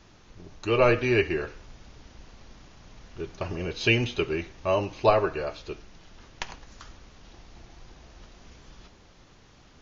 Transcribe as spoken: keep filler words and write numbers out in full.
good idea here. It, I mean, it seems to be. I'm flabbergasted.